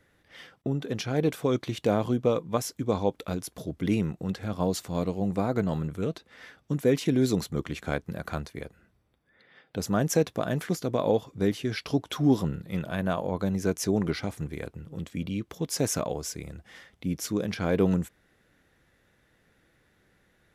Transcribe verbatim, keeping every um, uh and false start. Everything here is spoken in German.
und entscheidet folglich darüber, was überhaupt als Problem und Herausforderung wahrgenommen wird und welche Lösungsmöglichkeiten erkannt werden. Das Mindset beeinflusst aber auch, welche Strukturen in einer Organisation geschaffen werden und wie die Prozesse aussehen, die zu Entscheidungen führen.